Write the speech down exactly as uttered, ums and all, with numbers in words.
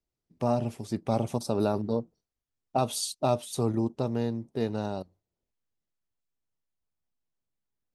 Párrafos y párrafos hablando abs- absolutamente nada.